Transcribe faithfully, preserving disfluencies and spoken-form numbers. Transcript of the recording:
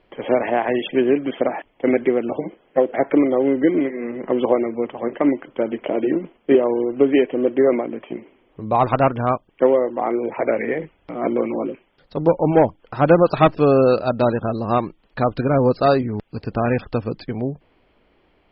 تسرح يا حيش بزل بسرح تمدي لهم أو تحكم إنه يمكن أو زخانة بوت خان كم كتابي كاريو أو بزية تمدي مالتين بعد حضرها هو بعد الحضارية علون ولا طب أمه هذا متحف الداري خلها كاب تقرأ وصايو التاريخ تفتيمو